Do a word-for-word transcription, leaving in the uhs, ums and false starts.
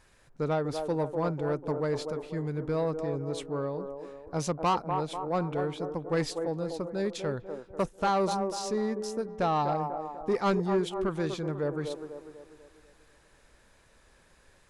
that I was full of wonder at the waste of human ability in this world, as a botanist wonders at the wastefulness of nature, the thousand seeds that die, the unused provision of every